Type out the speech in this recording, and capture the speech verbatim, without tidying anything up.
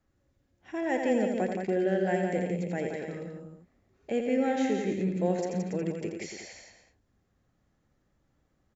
highlighting a particular line that inspired her. Everyone should be involved in politics.